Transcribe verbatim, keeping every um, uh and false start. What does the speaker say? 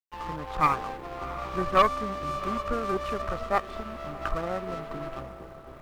in the child, resulting in deeper, richer perception and clarity and thinking.